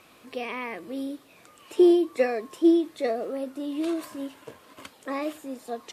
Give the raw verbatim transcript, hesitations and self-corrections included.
Gabby, teacher, teacher, where do you see? I see such